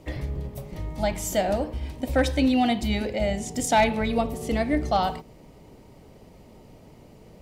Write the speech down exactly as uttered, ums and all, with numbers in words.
like so. The first thing you want to do is decide where you want the center of your clock.